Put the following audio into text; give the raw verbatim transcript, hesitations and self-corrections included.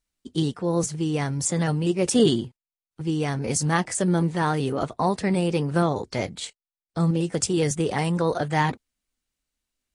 equals Vm sin omega t. Vm is maximum value of alternating voltage. Omega t is the angle of that.